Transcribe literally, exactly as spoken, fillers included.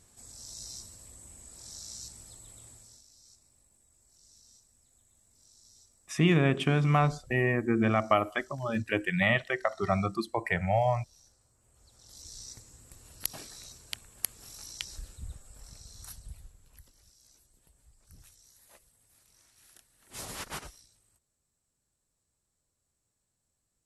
Sí, de hecho es más eh, desde la parte como de entretenerte, capturando tus Pokémon.